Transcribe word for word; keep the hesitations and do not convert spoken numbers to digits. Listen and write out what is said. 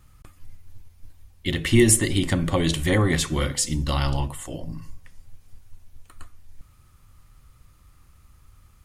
It appears that he composed various works in dialogue form.